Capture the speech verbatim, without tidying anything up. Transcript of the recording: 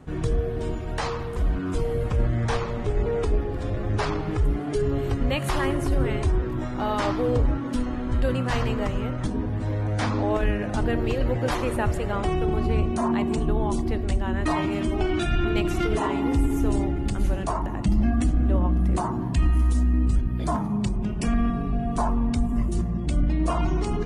Next lines जो हैं वो टोनी भाई ने गाई हैं, और अगर मेल वोकल्स के हिसाब से गाऊं तो मुझे आई थिंक लो ऑक्टेव में गाना चाहिए वो next two lines, so I am gonna do that low Octave.